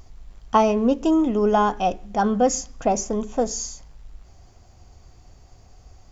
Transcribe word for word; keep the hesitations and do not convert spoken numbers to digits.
I am meeting Lulah at Gambas Crescent first